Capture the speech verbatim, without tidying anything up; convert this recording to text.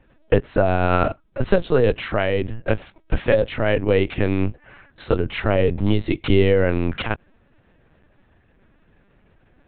it's uh, essentially a trade, a, a fair trade where you can sort of trade music gear and